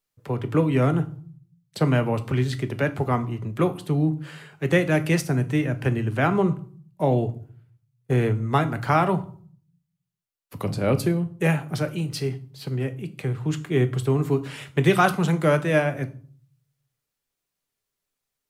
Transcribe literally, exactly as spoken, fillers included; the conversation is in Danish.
på Det Blå Hjørne, som er vores politiske debatprogram i Den Blå Stue. Og i dag der er gæsterne, det er Pernille Vermund og øh, Mai Mercado. For konservative. Ja, og så en til, som jeg ikke kan huske øh, på stående fod. Men det Rasmus han gør, det er, at